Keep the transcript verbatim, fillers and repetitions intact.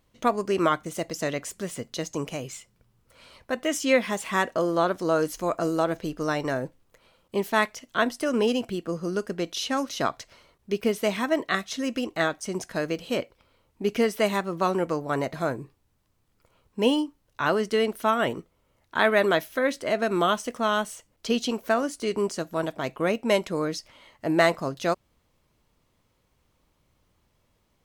Probably mark this episode explicit just in case. But this year has had a lot of lows for a lot of people I know. In fact, I'm still meeting people who look a bit shell-shocked because they haven't actually been out since COVID hit, because they have a vulnerable one at home. Me, I was doing fine. I ran my first ever masterclass teaching fellow students of one of my great mentors, a man called Joe.